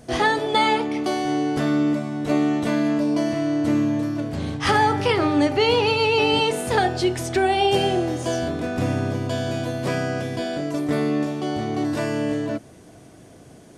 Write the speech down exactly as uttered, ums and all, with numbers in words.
Panic. How can there be such extremes?